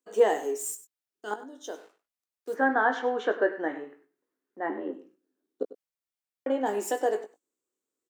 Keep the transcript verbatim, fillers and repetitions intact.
मध्ये आहेस. कानुचक, तुझा नाश होऊ शकत नाही. नाही. तो पूर्णपणे नाहीसा करता